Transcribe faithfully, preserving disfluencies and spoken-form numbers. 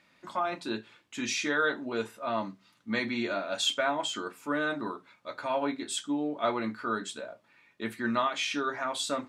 Inclined to, to share it with um, maybe a, a spouse or a friend or a colleague at school, I would encourage that. If you're not sure how something